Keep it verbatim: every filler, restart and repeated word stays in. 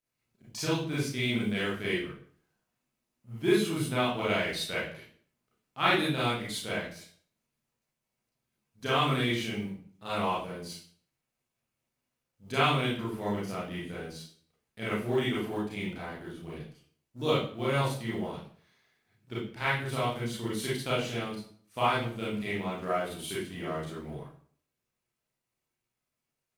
tilt this game in their favor. This was not what I expected. I did not expect domination on offense, dominant performance on defense, and a forty to fourteen Packers win. Look, what else do you want? The Packers offense scored six touchdowns. Five of them came on drives of sixty yards or more.